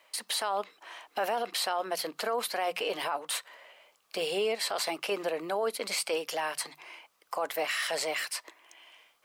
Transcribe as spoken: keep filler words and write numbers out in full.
Het is een psalm, maar wel een psalm met een troostrijke inhoud. De Heer zal zijn kinderen nooit in de steek laten, kortweg gezegd.